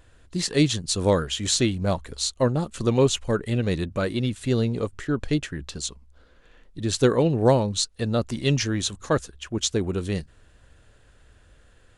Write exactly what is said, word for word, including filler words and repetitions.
These agents of ours, you see, Malchus, are not for the most part animated by any feeling of pure patriotism. It is their own wrongs and not the injuries of Carthage which they would avenge.